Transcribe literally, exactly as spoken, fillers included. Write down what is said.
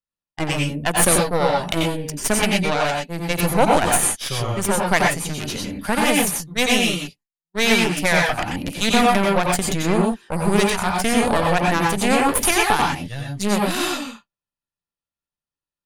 I mean, that's so cool. And so many people are like, they feel hopeless. Sure. This whole credit situation. Credit is really, really terrifying. If you don't know what to do, or who to talk to, or what not to do, it's terrifying. Yeah. You're like,